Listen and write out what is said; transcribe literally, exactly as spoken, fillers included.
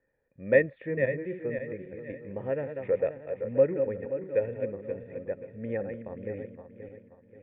ꯃꯦꯟꯁꯇ꯭ꯔꯤꯝ beauty ꯐꯤꯜꯝꯁꯤꯡ ꯑꯁꯤ ꯃꯍꯥꯔꯥꯁꯇ꯭ꯔꯗ ꯃꯔꯨꯑꯣꯏꯅ ꯁꯍꯔꯒꯤ ꯃꯐꯝꯁꯤꯡꯗ ꯃꯤꯌꯥꯝꯅ ꯄꯥꯝꯅꯔꯤ꯫